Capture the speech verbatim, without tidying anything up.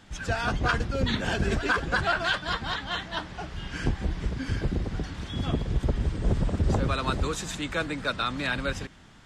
పడుతున్నది. సో ఇవాళ మా దోస్త్ శ్రీకాంత్ ఇంకా దామ్ని యానివర్సరీ